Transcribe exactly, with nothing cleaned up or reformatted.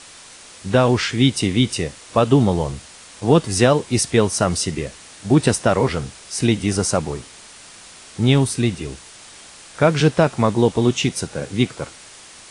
Да уж, Витя, Витя, подумал он, вот взял и спел сам себе. Будь осторожен, следи за собой. Не уследил. Как же так могло получиться-то, Виктор?